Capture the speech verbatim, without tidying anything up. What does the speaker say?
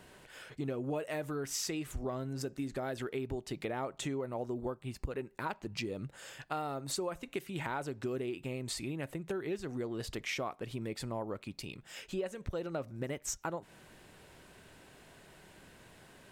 you know, whatever safe runs that these guys are able to get out to and all the work he's put in at the gym. Um, so I think if he has a good eight-game seeding, I think there is a realistic shot that he makes an all-rookie team. He hasn't played enough minutes, I don't